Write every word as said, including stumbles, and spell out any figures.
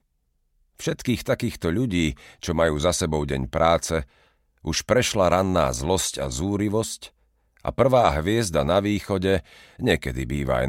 Všetkých takýchto ľudí, čo majú za sebou deň práce, už prešla ranná zlosť a zúrivosť a prvá hviezda na východe niekedy býva aj